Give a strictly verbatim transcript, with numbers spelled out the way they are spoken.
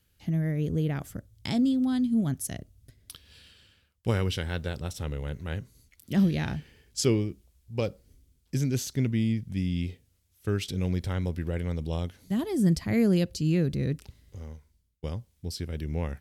itinerary laid out for anyone who wants it. Boy, I wish I had that last time I went, right? Oh, yeah. So, but isn't this going to be the first and only time I'll be writing on the blog? That is entirely up to you, dude. Oh, well, we'll see if I do more.